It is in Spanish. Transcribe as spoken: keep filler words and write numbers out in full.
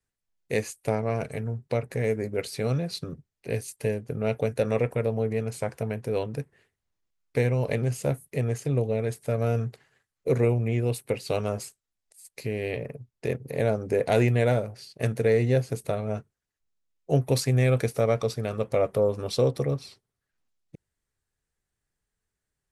Estaba en un parque de diversiones. n- Este, de nueva cuenta, no recuerdo muy bien exactamente dónde, pero en esa, en ese lugar estaban reunidos personas que te- eran de adineradas. Entre ellas estaba un cocinero que estaba cocinando para todos nosotros.